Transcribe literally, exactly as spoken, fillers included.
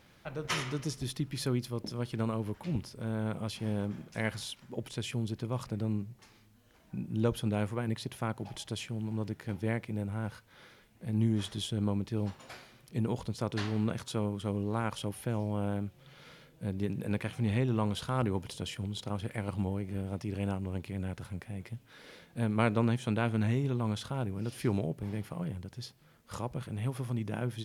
Ja, dat, is, dat is dus typisch zoiets wat, wat je dan overkomt. Uh, als je ergens op het station zit te wachten, dan loopt zo'n duif voorbij. En ik zit vaak op het station omdat ik uh, werk in Den Haag. En nu is het dus uh, momenteel in de ochtend staat de zon echt zo, zo laag, zo fel. Uh, uh, die, en dan krijg je van die hele lange schaduw op het station. Dat is trouwens erg mooi. Ik uh, raad iedereen aan om er een keer naar te gaan kijken. Uh, maar dan heeft zo'n duif een hele lange schaduw. En dat viel me op. En ik denk van, oh ja, dat is grappig. En heel veel van die duiven